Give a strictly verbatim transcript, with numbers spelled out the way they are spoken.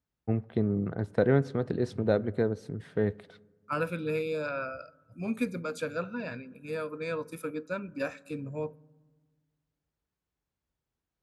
ممكن أنا تقريبًا سمعت الاسم ده قبل كده بس مش فاكر. عارف اللي هي ممكن تبقى تشغلها، يعني هي أغنية لطيفة جدا، بيحكي إن هو